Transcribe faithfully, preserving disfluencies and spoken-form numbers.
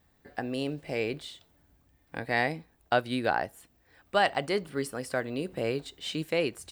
a meme page, okay, of you guys. But I did recently start a new page, She Fades.